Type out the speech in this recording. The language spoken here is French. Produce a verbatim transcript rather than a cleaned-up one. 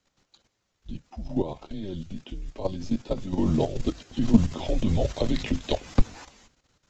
Les pouvoirs réels détenus par les États de Hollande évoluent grandement avec le temps.